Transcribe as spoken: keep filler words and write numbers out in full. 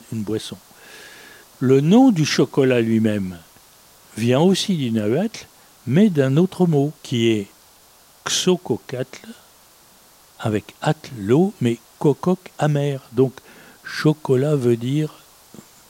une boisson. Le nom du chocolat lui-même vient aussi du nahuatl, mais d'un autre mot, qui est Xochocatl, avec atl, l'eau, mais cococ amer. Donc chocolat veut dire